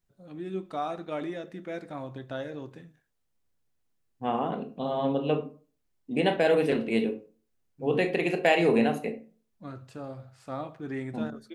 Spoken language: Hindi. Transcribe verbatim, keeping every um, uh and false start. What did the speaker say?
अब ये जो कार गाड़ी आती है, पैर कहाँ होते हैं, टायर होते हैं। हाँ अ, मतलब बिना पैरों के चलती है जो, वो तो एक तरीके से पैर ही हो गए ना उसके। अच्छा। सांप रेंगता है हाँ। उसके